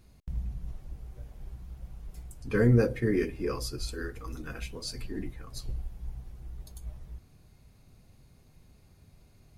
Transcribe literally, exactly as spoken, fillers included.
During that period he also served on the National Security Council.